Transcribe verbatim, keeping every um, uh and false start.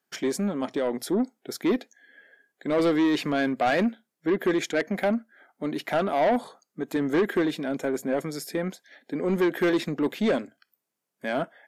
schließen und mache die Augen zu. Das geht. Genauso wie ich mein Bein willkürlich strecken kann. Und ich kann auch mit dem willkürlichen Anteil des Nervensystems den unwillkürlichen blockieren. Ja,